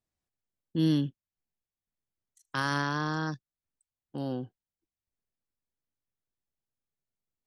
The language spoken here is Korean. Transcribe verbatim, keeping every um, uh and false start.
음. 아. 어.